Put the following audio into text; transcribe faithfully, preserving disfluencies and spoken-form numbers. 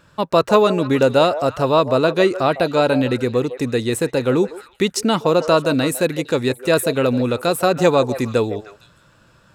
ಪಥವನ್ನು ಬಿಡದ ಅಥವಾ ಬಲಗೈ ಆಟಗಾರನೆಡೆಗೆ ಬರುತ್ತಿದ್ದ ಎಸೆತಗಳು ಪಿಚ್ನ ಹೊರತಾದ ನೈಸರ್ಗಿಕ ವ್ಯತ್ಯಾಸಗಳ ಮೂಲಕ ಸಾಧ್ಯವಾಗುತ್ತಿದ್ದವು.